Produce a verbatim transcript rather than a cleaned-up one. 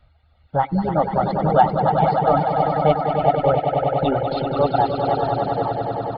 La ino postulas la neston sep tempoj, kiuj ĉirkaŭas la maskon.